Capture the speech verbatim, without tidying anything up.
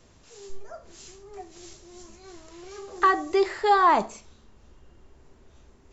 отдыхать